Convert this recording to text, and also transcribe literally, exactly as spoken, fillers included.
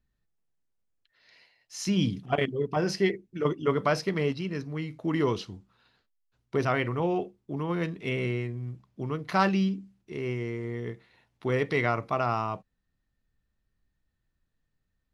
Sí, a ver, lo que pasa es que, lo, lo que pasa es que Medellín es muy curioso. Pues a ver, uno, uno en, en- uno en Cali eh, puede pegar para,